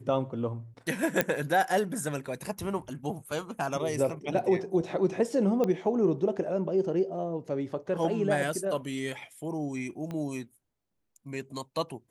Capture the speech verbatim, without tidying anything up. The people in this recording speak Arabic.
بتاعهم كلهم. ده قلب الزملكاويه، انت خدت منهم قلبهم، فاهم؟ على رأي اسلام بالظبط. لا وت... جلال. وتح... وتحس ان هم بيحاولوا يردوا لك القلم باي طريقه، فبيفكر في اي هم لاعب يا اسطى كده. بيحفروا ويقوموا ويت- بيتنططوا.